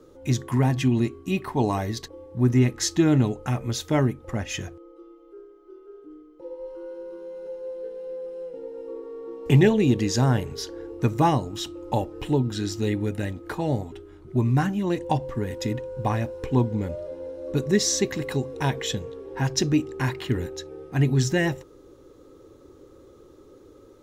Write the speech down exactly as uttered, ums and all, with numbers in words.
is gradually equalized with the external atmospheric pressure. In earlier designs, the valves, or plugs as they were then called, were manually operated by a plugman, but this cyclical action had to be accurate, and it was therefore